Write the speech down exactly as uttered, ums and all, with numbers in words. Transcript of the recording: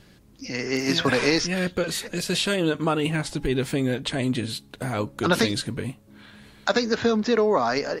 It is yeah, what it is. Yeah, but it's a shame that money has to be the thing that changes how good things think, can be. I think the film did all right.